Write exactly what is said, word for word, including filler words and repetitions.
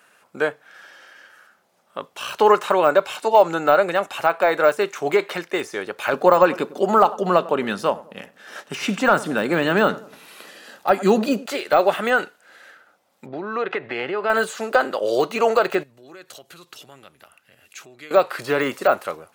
근데 파도를 타러 가는데 파도가 없는 날은 그냥 바닷가에 들어가서 조개 캘 때 있어요. 이제 발꼬락을 이렇게 꼬물락꼬물락거리면서. 예. 쉽진 않습니다. 이게 왜냐면 아 여기 있지라고 하면 물로 이렇게 내려가는 순간 어디론가 이렇게 모래 덮여서 도망갑니다. 예. 조개가 그 자리에 있질 않더라고요.